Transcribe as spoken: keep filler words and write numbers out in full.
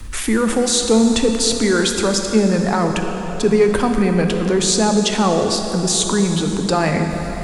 Fearful stone-tipped spears thrust in and out, to the accompaniment of their savage howls and the screams of the dying.